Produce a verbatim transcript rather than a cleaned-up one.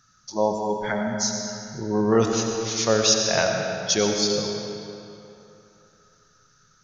Lawful parents were Ruth First and Joe Sloan.